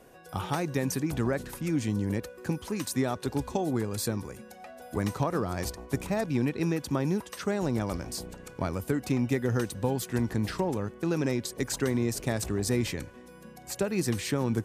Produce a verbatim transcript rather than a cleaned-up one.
A high-density direct fusion unit completes the optical coal wheel assembly. When cauterized, the cab unit emits minute trailing elements, while a thirteen gigahertz Bolstron controller eliminates extraneous castorization. Studies have shown the